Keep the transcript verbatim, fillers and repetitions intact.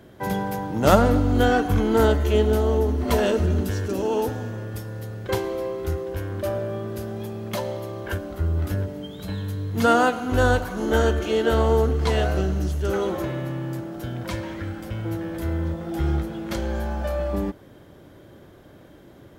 Knock, knock, knocking on heaven's door. Knock, knock, knocking on heaven's door.